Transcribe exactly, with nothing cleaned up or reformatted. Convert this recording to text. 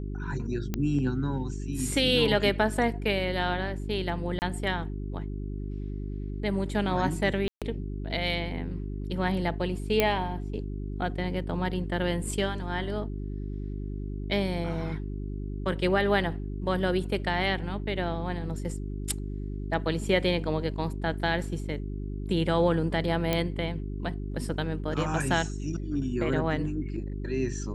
Ay, Dios mío, no, sí, Sí, no, lo que pasa es que la verdad sí, la ambulancia, bueno, de mucho no va a malísimo. servir. eh, y bueno, y la policía sí va a tener que tomar intervención o algo. eh, Ah, Porque igual, bueno, vos lo viste caer, ¿no? Pero bueno, no sé, s- la policía tiene como que constatar si se tiró voluntariamente. Bueno, eso también podría ay, pasar, sí, pero ahora bueno. tienen que ver eso.